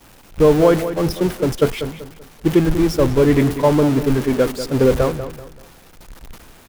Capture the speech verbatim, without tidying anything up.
To avoid constant construction, utilities are buried in common utility ducts under the town.